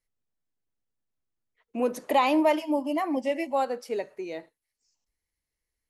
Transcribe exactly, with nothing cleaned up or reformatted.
मुझ क्राइम वाली मूवी ना मुझे भी बहुत अच्छी लगती है।